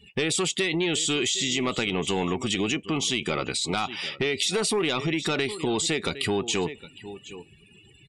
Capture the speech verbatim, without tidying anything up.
えー、そしてニュースしちじまたぎのゾーンろくじごじゅっぷん過ぎからですが、えー、岸田総理アフリカ歴訪成果強調。